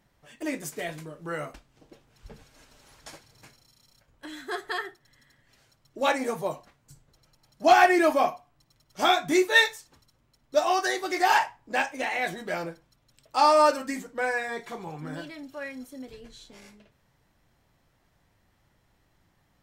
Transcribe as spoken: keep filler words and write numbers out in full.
And look at the stats, bro. bro. What I need him for? What I need him for? Huh? Defense? The old thing he fucking got? Nah, he got ass rebounding. Oh, the defense. Man, come on, man. Need him for intimidation.